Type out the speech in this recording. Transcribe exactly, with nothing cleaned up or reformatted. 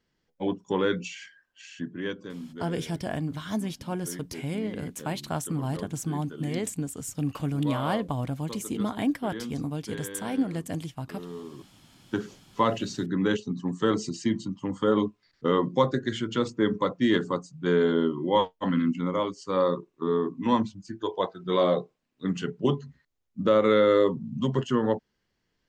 Aber ich hatte ein wahnsinnig tolles Hotel, äh, zwei Straßen weiter, das Mount Nelson. Das ist so ein Kolonialbau. Da wollte ich sie immer einquartieren und wollte ihr das zeigen und letztendlich war Kap. Face să gândești într-un fel, să simți într-un fel. Poate că și această empatie față de oameni în general nu am simțit-o poate de la început, dar după ce m-am